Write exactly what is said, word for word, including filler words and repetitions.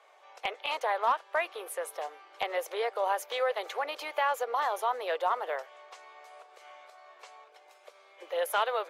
an anti-lock braking system, and this vehicle has fewer than twenty-two thousand miles on the odometer. This automobile